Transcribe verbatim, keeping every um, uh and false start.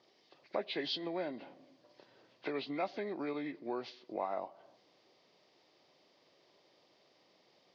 like chasing the wind. There was nothing really worthwhile.